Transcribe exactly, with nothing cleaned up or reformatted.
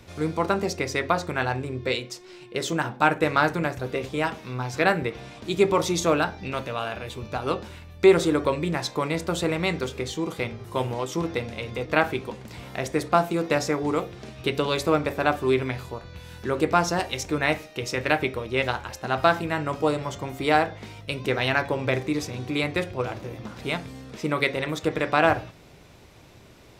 Lo importante es que sepas que una landing page es una parte más de una estrategia más grande y que por sí sola no te va a dar resultado, pero si lo combinas con estos elementos que surgen como surten de tráfico a este espacio, te aseguro que todo esto va a empezar a fluir mejor. Lo que pasa es que una vez que ese tráfico llega hasta la página, no podemos confiar en que vayan a convertirse en clientes por arte de magia, sino que tenemos que preparar